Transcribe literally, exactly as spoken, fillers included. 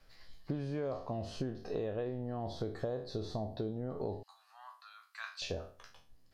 Plusieurs consultes et réunions secrètes se sont tenues au couvent de Khatcher.